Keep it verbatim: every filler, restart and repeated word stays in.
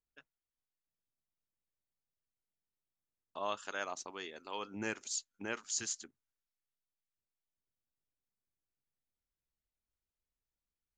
اه، الخلايا العصبيه اللي هو النيرفز نيرف سيستم.